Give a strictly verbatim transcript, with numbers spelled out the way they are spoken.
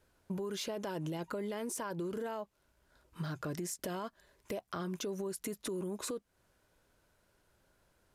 बुरश्या दादल्याकडल्यान सादूर राव. म्हाका दिसता ते आमच्यो वस्ती चोरूंक सोद